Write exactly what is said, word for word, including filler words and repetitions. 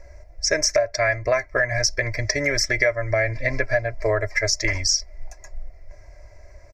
Since that time, Blackburn has been continuously governed by an independent Board of Trustees.